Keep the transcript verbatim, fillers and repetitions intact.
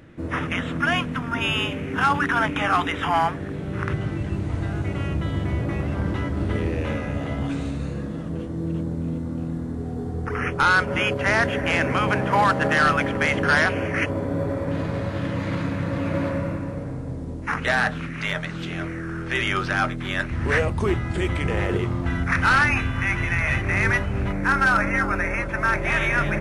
Explain to me, how are we gonna get all this home? Yeah. I'm detached and moving toward the derelict spacecraft. God damn it, Jim. Video's out again. Well, quit picking at it. I ain't picking at it, damn it. I'm out here with a hint of my giddy up.